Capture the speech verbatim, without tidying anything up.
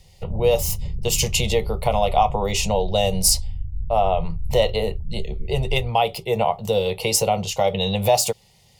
with the strategic or kind of like operational lens um, that it, in in Mike in the case that I'm describing, an investor